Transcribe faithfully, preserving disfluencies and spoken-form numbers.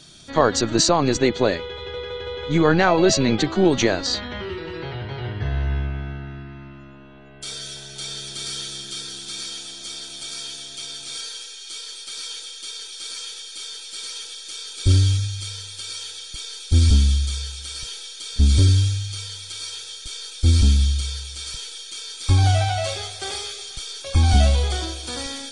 parts of the song as they play. You are now listening to Cool Jazz.